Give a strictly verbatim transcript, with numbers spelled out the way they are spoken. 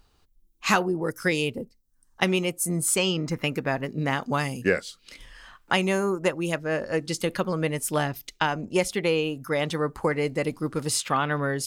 how we were created. I mean, it's insane to think about it in that way. Yes. I know that we have a, a, just a couple of minutes left. Um, yesterday, Granta reported that a group of astronomers